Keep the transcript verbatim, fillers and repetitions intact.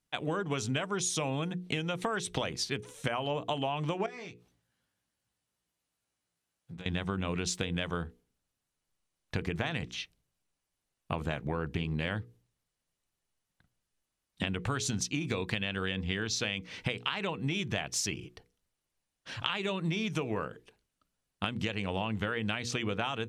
That word was never sown in the first place. It fell along the way. They never noticed, they never took advantage of that word being there. And a person's ego can enter in here saying, hey, I don't need that seed. I don't need the word. I'm getting along very nicely without it.